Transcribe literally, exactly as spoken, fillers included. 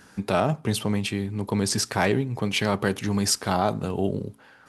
tá? Principalmente no começo Skyrim, quando chegava perto de uma escada ou